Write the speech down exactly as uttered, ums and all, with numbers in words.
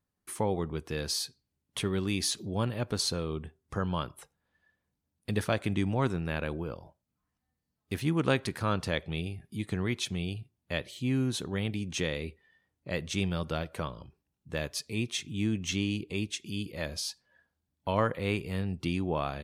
forward with this to release one episode per month. And if I can do more than that, I will. If you would like to contact me, you can reach me at hughesrandyj at gmail dot com. That's H U G H E S R A N D Y